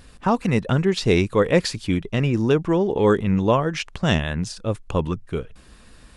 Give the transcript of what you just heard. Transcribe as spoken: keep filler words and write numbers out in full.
how can it undertake or execute any liberal or enlarged plans of public good?